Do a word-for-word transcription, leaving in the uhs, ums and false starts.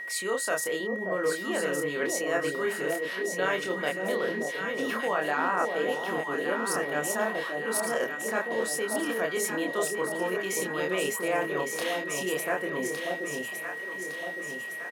infecciosas e inmunología de la Universidad de Griffith, Nigel Macmillan, dijo a la A P que podríamos alcanzar los catorce mil fallecimientos por COVID diecinueve este año. Si esta tendencia